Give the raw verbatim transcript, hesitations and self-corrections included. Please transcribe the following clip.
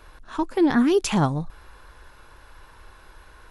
How can I tell?